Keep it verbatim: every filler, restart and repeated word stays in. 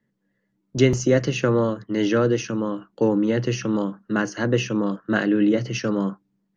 جنسیت شما، نژاد شما، قومیت شما، مذهب شما، معلولیت شما